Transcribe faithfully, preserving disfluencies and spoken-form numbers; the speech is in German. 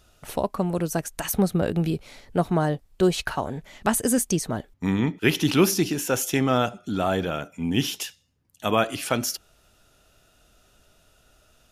vorkommen, wo du sagst, das muss man irgendwie nochmal durchkauen. Was ist es diesmal? Mhm. Richtig lustig ist das Thema leider nicht, aber ich fand es